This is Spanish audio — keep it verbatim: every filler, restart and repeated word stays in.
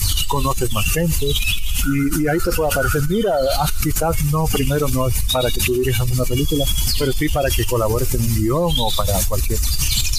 conoces más gente y, y ahí te puede aparecer, mira, quizás no, primero no es para que tú dirijas una película, pero sí para que colabores en un guión o para cualquier